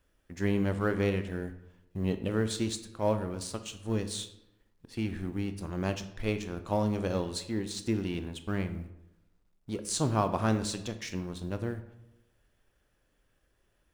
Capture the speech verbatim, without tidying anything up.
Her dream ever evaded her, and yet never ceased to call her with such a voice, as he who reads on a magic page of the calling of elves hears steadily in his brain. Yet somehow behind the suggestion was another